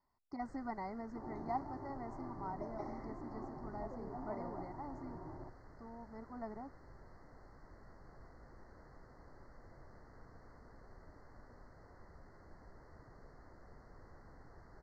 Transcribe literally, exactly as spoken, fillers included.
कैसे बनाए वैसे फ्रेंड यार, पता है वैसे हमारे अभी जैसे जैसे थोड़ा ऐसे बड़े हो रहे हैं ना ऐसे, तो मेरे को लग रहा है।